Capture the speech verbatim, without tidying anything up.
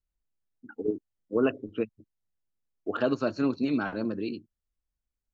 بقول لك في- وخدوا في ألفين واثنين مع ريال مدريد.